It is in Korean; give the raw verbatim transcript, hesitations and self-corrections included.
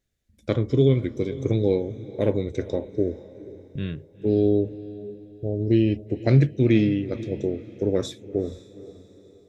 다른 프로그램도 있거든. 그런 거 알아보면 될 것 같고. 음. 또, 어, 우리 또 반딧불이 같은 것도 보러 갈 수 있고.